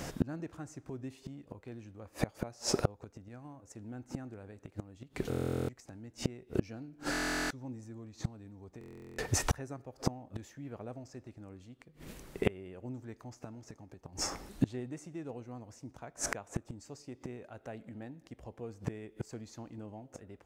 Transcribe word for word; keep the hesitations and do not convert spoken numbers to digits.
L'un des principaux défis auxquels je dois faire face au quotidien, c'est le maintien de la veille technologique. Euh, vu que c'est un métier jeune, souvent des évolutions et des nouveautés, c'est très important de suivre l'avancée technologique et renouveler constamment ses compétences. J'ai décidé de rejoindre Simtrax car c'est une société à taille humaine qui propose des solutions innovantes et des